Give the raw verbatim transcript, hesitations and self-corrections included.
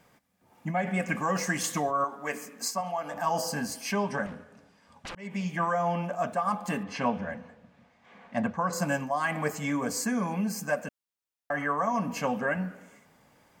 You might be at the grocery store with someone else's children, or maybe your own adopted children. And a person in line with you assumes that the children are your own children,